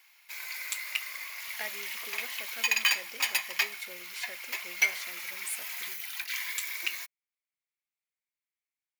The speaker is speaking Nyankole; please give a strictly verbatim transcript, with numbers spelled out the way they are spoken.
Abaijukuru bashatu ab'omukade bakarya ebicoori bishatu ebi bashangire omu safuriya.